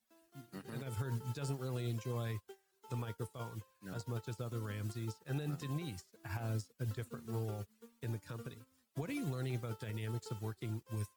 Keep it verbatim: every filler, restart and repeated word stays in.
mm-hmm. and I've heard doesn't really enjoy the microphone no. as much as other Ramseys. And then Denise has a different role in the company. What are you learning about dynamics of working with